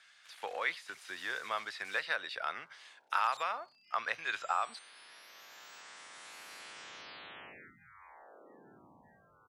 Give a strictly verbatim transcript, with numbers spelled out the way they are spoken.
für euch sitze hier immer ein bisschen lächerlich an, aber am Ende des Abends